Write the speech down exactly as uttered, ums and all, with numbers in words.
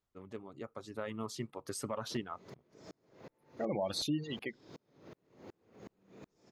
でもやっぱ時代の進歩って素晴らしいなと思って。でもあれ シージー 結構